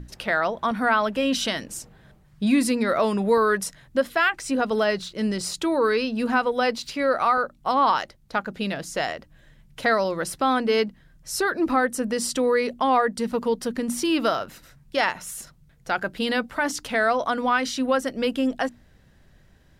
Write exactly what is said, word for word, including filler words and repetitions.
Carroll on her allegations. Using your own words, the facts you have alleged in this story you have alleged here are odd, Tacopino said. Carroll responded, certain parts of this story are difficult to conceive of. Yes. Tacopina pressed Carroll on why she wasn't making a